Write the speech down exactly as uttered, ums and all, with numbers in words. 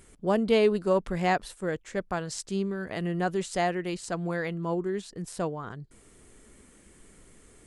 One day we go perhaps for a trip on a steamer, and another Saturday somewhere in motors, and so on.